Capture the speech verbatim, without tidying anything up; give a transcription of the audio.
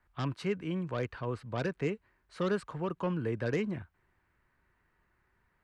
ᱟᱢ ᱪᱮᱫ ᱤᱧ ᱦᱳᱣᱟᱤᱴ ᱦᱟᱣᱩᱥ ᱵᱟᱨᱮᱛᱮ ᱥᱚᱨᱮᱥ ᱠᱷᱚᱵᱚᱨ ᱠᱚᱢ ᱞᱟᱹᱭ ᱫᱟᱲᱮᱭᱟᱹᱧᱟ